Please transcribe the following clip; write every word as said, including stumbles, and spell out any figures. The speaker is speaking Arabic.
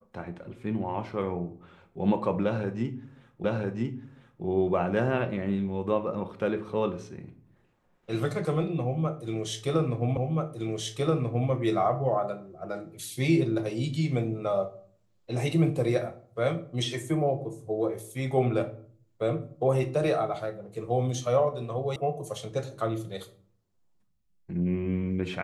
بتاعت ألفين وعشرة و... وما قبلها دي وقبلها دي وبعدها، يعني الموضوع بقى مختلف خالص يعني. الفكرة كمان ان هم المشكلة ان هم هم المشكلة ان هم بيلعبوا على ال... على الافيه اللي هيجي من اللي هيجي من تريقة، فاهم؟ مش افيه موقف، هو افيه جملة، فاهم؟ هو هيتريق على حاجة، لكن هو مش هيقعد ان هو موقف عشان تضحك عليه في الاخر. مم، مش